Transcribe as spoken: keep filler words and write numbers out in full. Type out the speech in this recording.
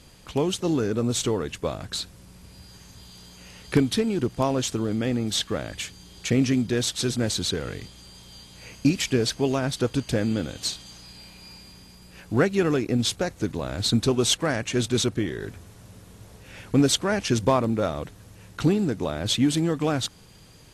Close the lid on the storage box. Continue to polish the remaining scratch, changing discs as necessary. Each disc will last up to ten minutes. Regularly inspect the glass until the scratch has disappeared. When the scratch is bottomed out, clean the glass using your glass